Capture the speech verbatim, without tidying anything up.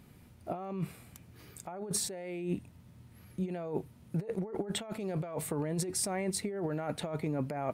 Um, I would say, you know, th we're, we're talking about forensic science here. We're not talking about